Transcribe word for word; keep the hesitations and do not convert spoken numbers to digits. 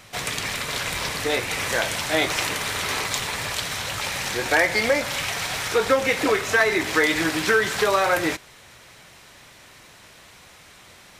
Okay, got it. Thanks. You're thanking me? Look, don't get too excited, Fraser. The jury's still out on this.